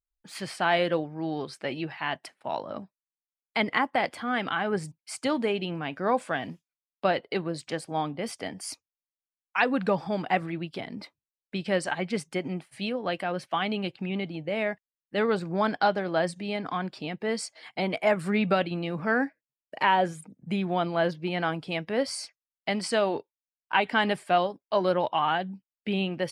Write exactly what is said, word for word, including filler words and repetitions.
societal rules that you had to follow. And at that time, I was still dating my girlfriend, but it was just long distance. I would go home every weekend because I just didn't feel like I was finding a community there. There was one other lesbian on campus, and everybody knew her as the one lesbian on campus. And so I kind of felt a little odd being the